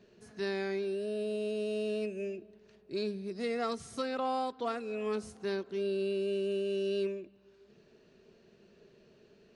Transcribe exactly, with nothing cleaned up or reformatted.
نستعين اهدنا الصراط المستقيم